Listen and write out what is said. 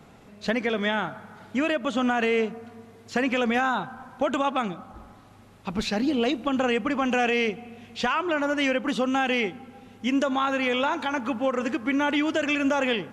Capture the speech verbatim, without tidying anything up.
சனிக்கிழமையா? இவர் எப்போ சொன்னார்? சனிக்கிழமையா போட்டு பார்ப்பாங்க. அப்போ சரியா லைவ் பண்ணுறாரு. எப்படி பண்ணுறாரு? ஷாமில் நடந்ததை இவர் எப்படி சொன்னார்? இந்த மாதிரி எல்லாம் கணக்கு போடுறதுக்கு பின்னாடி யூதர்கள் இருந்தார்கள்.